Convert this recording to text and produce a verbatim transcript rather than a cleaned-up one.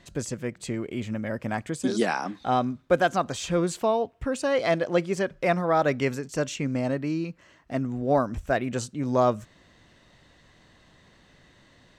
specific to Asian American actresses. Yeah. Um, but that's not the show's fault per se. And like you said, Ann Harada gives it such humanity and warmth that you just, you love.